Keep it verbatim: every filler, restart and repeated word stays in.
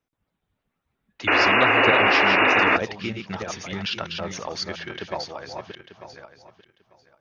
Die Besonderheit der Maschine ist die weitgehend nach zivilen Standards ausgeführte Bauweise.